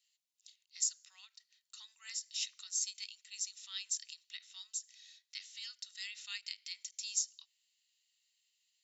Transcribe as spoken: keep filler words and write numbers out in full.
As a prod, Congress should consider increasing fines against platforms that fail to verify the identities of